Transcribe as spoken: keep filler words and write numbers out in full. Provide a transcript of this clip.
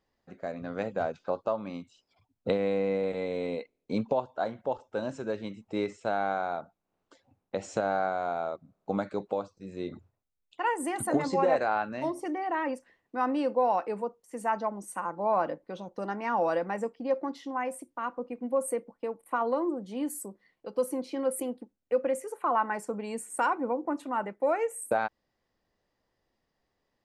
Karina, verdade, totalmente. É, import- a importância da gente ter essa, essa, como é que eu posso dizer? Trazer essa memória, Considerar, né? considerar isso. Meu amigo, ó, eu vou precisar de almoçar agora, porque eu já estou na minha hora, mas eu queria continuar esse papo aqui com você, porque eu, falando disso, eu estou sentindo assim que eu preciso falar mais sobre isso, sabe? Vamos continuar depois? Tá.